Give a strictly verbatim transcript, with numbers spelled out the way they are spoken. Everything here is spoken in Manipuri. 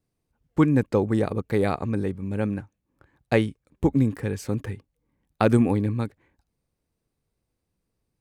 ꯄꯨꯟꯅ ꯇꯧꯕ ꯌꯥꯕ ꯀꯌꯥ ꯑꯃ ꯂꯩꯕ ꯃꯔꯝꯅ ꯑꯩ ꯄꯨꯛꯅꯤꯡ ꯈꯔ ꯁꯣꯟꯊꯩ꯫ ꯑꯗꯨꯝ ꯑꯣꯏꯅꯃꯛ